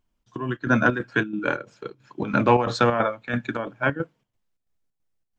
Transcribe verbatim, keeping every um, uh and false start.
سكرول كده نقلب في ال... في... في- وندور سوا على مكان كده ولا حاجة.